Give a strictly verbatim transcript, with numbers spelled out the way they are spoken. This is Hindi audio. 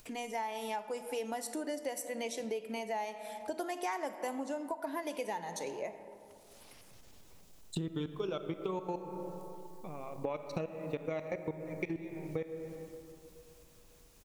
देखने जाएं या कोई फेमस टूरिस्ट डेस्टिनेशन देखने जाएं, तो तुम्हें क्या लगता है मुझे उनको कहाँ लेके जाना चाहिए? जी बिल्कुल, अभी तो आ, बहुत सारी जगह है घूमने के लिए मुंबई